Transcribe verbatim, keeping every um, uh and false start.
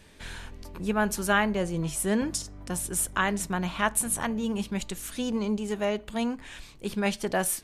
Jemand zu sein, der sie nicht sind, das ist eines meiner Herzensanliegen. Ich möchte Frieden in diese Welt bringen. Ich möchte, dass